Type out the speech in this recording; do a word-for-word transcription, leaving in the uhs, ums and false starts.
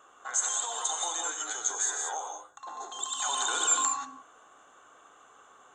새로운 전머리를 입혀주었어요.